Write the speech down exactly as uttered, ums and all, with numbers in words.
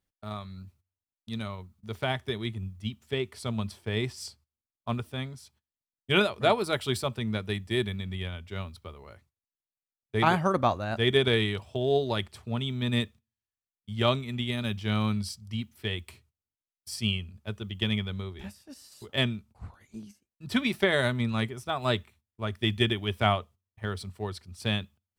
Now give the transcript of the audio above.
um, you know, the fact that we can deep fake someone's face onto things. You know, that, that was actually something that they did in Indiana Jones, by the way. They did, I heard about that. They did a whole like twenty minute young Indiana Jones deep fake scene at the beginning of the movie. That's just so and crazy. To be fair, I mean, like it's not like like they did it without Harrison Ford's consent.